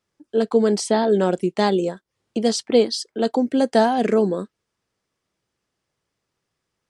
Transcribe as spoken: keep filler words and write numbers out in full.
La començà al nord d'Itàlia i després la completà a Roma.